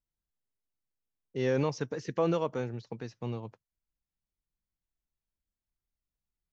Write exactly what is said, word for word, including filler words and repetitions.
Et euh, non, c'est pas, c'est pas en Europe, hein, je me suis trompé, c'est pas en Europe.